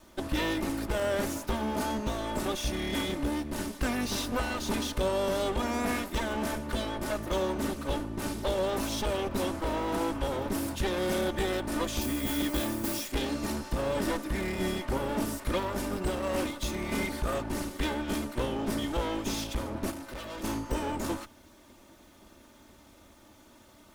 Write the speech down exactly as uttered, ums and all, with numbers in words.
Piękne stuną prosimy, Tyś naszej szkoły wielką patronką, o wszelką pomoc Ciebie prosimy. Święta Jadwigo, skromna i cicha, wielką miłością kraj ukochany.